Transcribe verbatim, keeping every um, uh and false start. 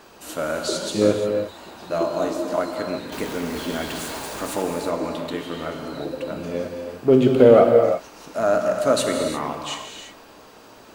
first. Yeah. That I, I couldn't get them, you know, to perform as I wanted to from over the water. Yeah. When did you pair up? Uh, first week of March.